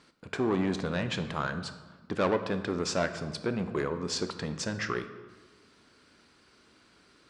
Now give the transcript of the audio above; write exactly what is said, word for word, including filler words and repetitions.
a tool used in ancient times, developed into the Saxon spinning wheel of the sixteenth century.